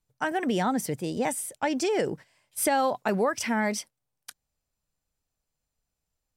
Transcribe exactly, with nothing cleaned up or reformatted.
I'm going to be honest with you. Yes, I do. So I worked hard.